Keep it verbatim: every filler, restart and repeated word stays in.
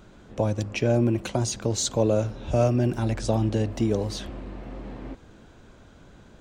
by the German classical scholar Hermann Alexander Diels.